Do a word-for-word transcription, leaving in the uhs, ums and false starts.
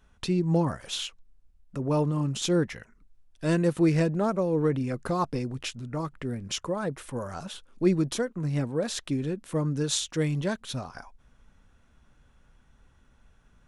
T. Morris, the well-known surgeon, and if we had not already a copy which the doctor inscribed for us, we would certainly have rescued it from this strange exile.